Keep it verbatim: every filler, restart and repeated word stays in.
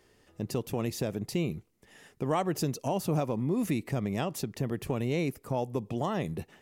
until twenty seventeen. The Robertsons also have a movie coming out September twenty-eighth called The Blind,